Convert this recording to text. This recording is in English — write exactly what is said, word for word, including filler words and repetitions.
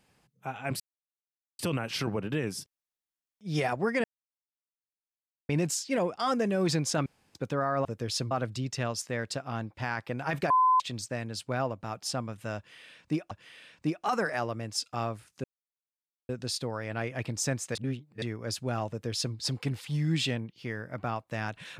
I'm still not sure what it is. Yeah, we're going to, I mean, it's, you know, on the nose in some, but there are a lot, there's some lot of details there to unpack. And I've got questions then as well about some of the, the, the other elements of the, the, the story. And I, I can sense that you do as well, that there's some, some confusion here about that.